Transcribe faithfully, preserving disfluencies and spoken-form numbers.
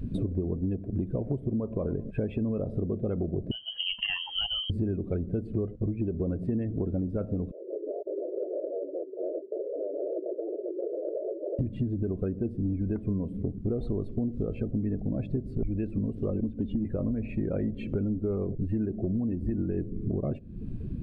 de ordine publică au fost următoarele, și aș enumera sărbătoarea Bobotei, zilele localităților, rugile bănățene organizate în localități, cincizeci de localități din județul nostru. Vreau să vă spun că, așa cum bine cunoașteți, județul nostru are un specific anume și aici, pe lângă zilele comune, zilele oraș,